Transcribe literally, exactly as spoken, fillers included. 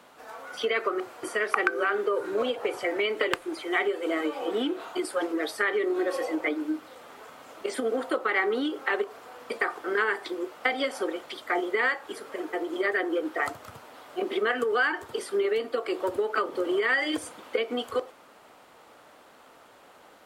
Quisiera comenzar saludando muy especialmente a los funcionarios de la D G I en su aniversario número sesenta y uno. Es un gusto para mí abrir estas jornadas tributarias sobre fiscalidad y sustentabilidad ambiental. En primer lugar, es un evento que convoca autoridades y técnicos